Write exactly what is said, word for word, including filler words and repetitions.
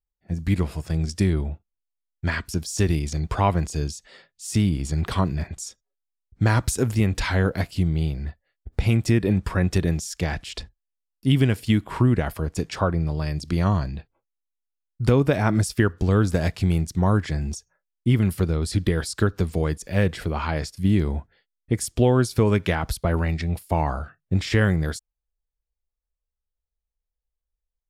as beautiful things do. Maps of cities and provinces, seas and continents. Maps of the entire ecumene, painted and printed and sketched. Even a few crude efforts at charting the lands beyond. Though the atmosphere blurs the ecumene's margins, even for those who dare skirt the void's edge for the highest view, explorers fill the gaps by ranging far and sharing their